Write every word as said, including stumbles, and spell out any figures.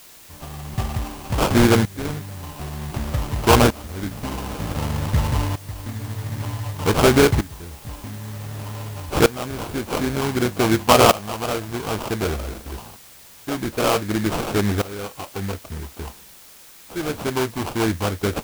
Students, konec V T G píše, že na městě činu, kde to vypadá na vraždy a sebevraždy. Chtěl bych rád, kdyby se sem zajel a omocnil se. Přived sebou tu svoji parťačku